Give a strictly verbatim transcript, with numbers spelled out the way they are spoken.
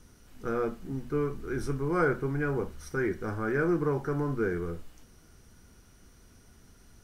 а, то и забывают, у меня вот стоит, ага, я выбрал Комондеева.